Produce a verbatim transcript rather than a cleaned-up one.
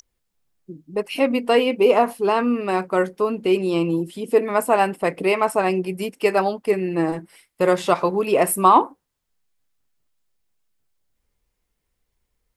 بتحبي طيب ايه افلام كرتون تاني؟ يعني في فيلم مثلا فاكراه مثلا جديد كده ممكن ترشحوهولي اسمعه؟